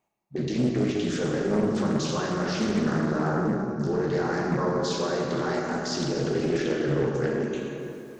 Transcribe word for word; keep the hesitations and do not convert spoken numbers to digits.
Bedingt durch die Verwendung von zwei Maschinenanlagen wurde der Einbau zwei dreiachsiger Drehgestelle notwendig.